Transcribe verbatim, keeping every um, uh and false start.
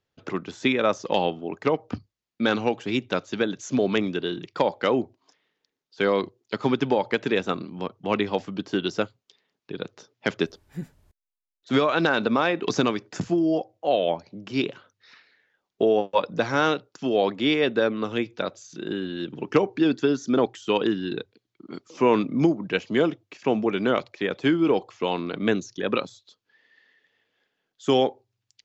produceras av vår kropp, men har också hittats i väldigt små mängder i kakao. Så jag, jag kommer tillbaka till det sen, vad, vad det har för betydelse. Det är rätt häftigt. Så vi har anandamide och sen har vi två A G. Och det här två A G, den har hittats i vår kropp givetvis, men också i från modersmjölk, från både nötkreatur och från mänskliga bröst. Så